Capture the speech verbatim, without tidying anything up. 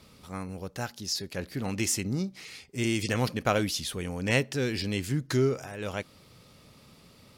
Un retard qui se calcule en décennies et évidemment je n'ai pas réussi, soyons honnêtes, je n'ai vu qu'à l'heure actuelle